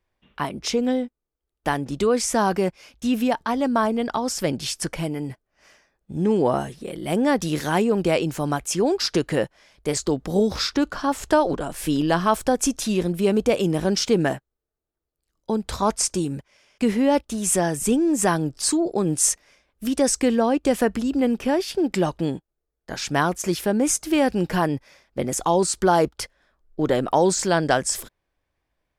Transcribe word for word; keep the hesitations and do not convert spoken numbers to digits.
Ein Jingle, dann die Durchsage, die wir alle meinen auswendig zu kennen. Nur je länger die Reihung der Informationsstücke, desto bruchstückhafter oder fehlerhafter zitieren wir mit der inneren Stimme. Und trotzdem gehört dieser Singsang zu uns, wie das Geläut der verbliebenen Kirchenglocken, das schmerzlich vermisst werden kann, wenn es ausbleibt oder im Ausland als